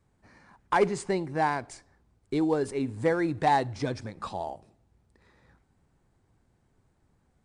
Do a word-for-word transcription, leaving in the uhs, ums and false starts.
I just think that it was a very bad judgment call.